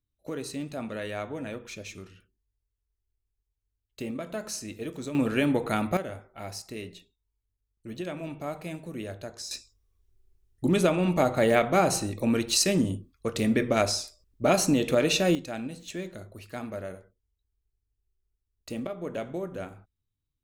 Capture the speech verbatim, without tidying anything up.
kukoresa entambura yaabo nayo kushashurira. Temba taxi erikuza omu rurembo Kampala aha stage. Rugiramu mpaaka enkuru ya taxi. Gumizamu mpaaka ya baasi omuri Kisenyi otembe baasi. Baasi netwara eshaaha itaano n'ekicweka kuhika Mbarara. Temba boda boda